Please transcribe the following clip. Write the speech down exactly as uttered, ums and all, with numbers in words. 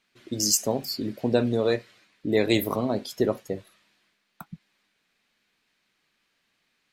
existantes, il condamnerait les riverains à quitter leurs terres.